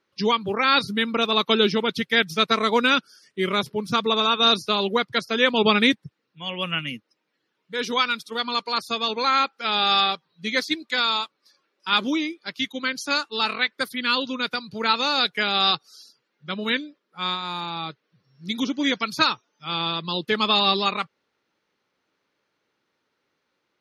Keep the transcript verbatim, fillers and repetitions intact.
Joan Borràs, membre de la Colla Jove Xiquets de Tarragona i responsable de dades del web casteller. Molt bona nit. Molt bona nit. Bé, Joan, ens trobem a la plaça del Blat. Eh, diguéssim que avui aquí comença la recta final d'una temporada que, de moment, eh, ningú s'ho podia pensar. Eh, amb el tema de la